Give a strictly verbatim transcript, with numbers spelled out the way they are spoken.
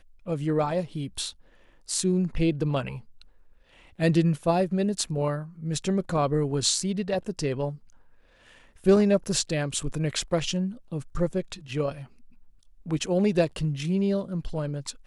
of Uriah Heeps soon paid the money, and in five minutes more Mister Micawber was seated at the table, filling up the stamps with an expression of perfect joy, which only that congenial employment